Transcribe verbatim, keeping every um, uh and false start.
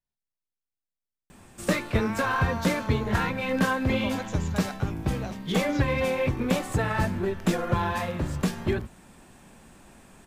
Sick and tired, you've been hanging on me. You make me sad with your eyes.